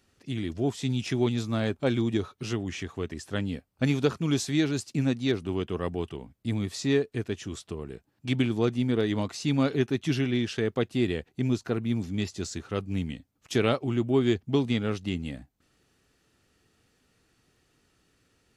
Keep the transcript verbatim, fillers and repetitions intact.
или вовсе ничего не знает о людях, живущих в этой стране. Они вдохнули свежесть и надежду в эту работу, и мы все это чувствовали. Гибель Владимира и Максима – это тяжелейшая потеря, и мы скорбим вместе с их родными. Вчера у Любови был день рождения.